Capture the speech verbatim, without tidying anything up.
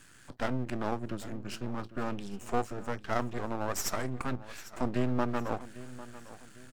dann genau wie du es eben beschrieben hast, Björn, diesen Vorführeffekt haben, die auch nochmal was zeigen können, von denen man dann auch